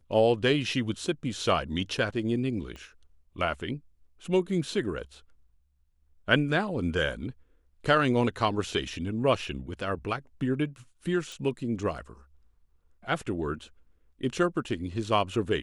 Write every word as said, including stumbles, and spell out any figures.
All day she would sit beside me chatting in English, laughing, smoking cigarettes, and now and then carrying on a conversation in Russian with our black-bearded, fierce-looking driver, afterwards interpreting his observations